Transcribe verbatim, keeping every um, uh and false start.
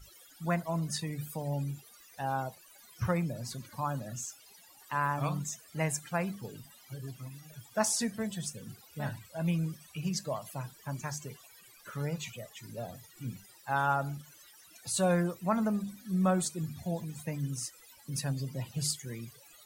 went on to form uh, Primus or Primus and oh. Les Claypool. That's super interesting. Yeah, yeah. I mean, he's got a fa- fantastic career trajectory there. Mm. Um, so one of the m- most important things in terms of the history